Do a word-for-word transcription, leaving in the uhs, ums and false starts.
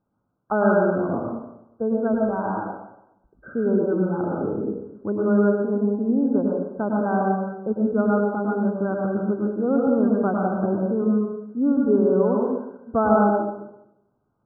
are real. Things like that create your reality. When you're listening to music, such as if you don't understand this reference, when you're listening to this podcast, I assume you do, but